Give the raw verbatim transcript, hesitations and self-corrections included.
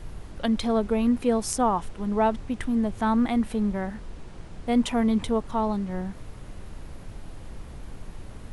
until a grain feels soft when rubbed between the thumb and finger. Then turn into a colander.